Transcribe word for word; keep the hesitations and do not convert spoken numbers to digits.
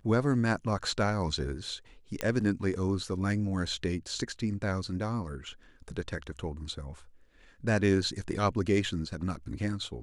Whoever Matlock Styles is, he evidently owes the Langmore estate sixteen thousand dollars, the detective told himself. That is, if the obligations had not been canceled.